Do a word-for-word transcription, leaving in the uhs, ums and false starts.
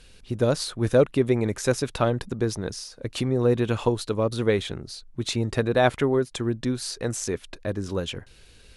He thus, without giving an excessive time to the business, accumulated a host of observations, which he intended afterwards to reduce and sift at his leisure.